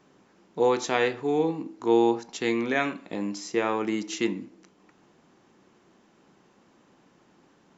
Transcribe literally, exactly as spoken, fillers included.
Oh Chai Hoo Goh Cheng Liang and Siow Lee Chin